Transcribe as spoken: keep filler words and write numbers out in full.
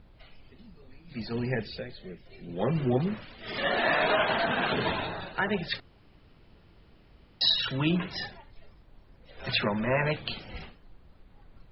He's only had sex with one woman? I think it's sweet. It's romantic.